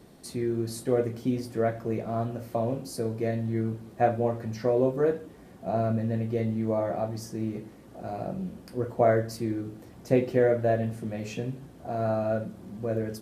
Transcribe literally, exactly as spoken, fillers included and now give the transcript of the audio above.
to store the keys directly on the phone. So again, you have more control over it. Um, and then again, you are obviously um, required to take care of that information, uh, whether it's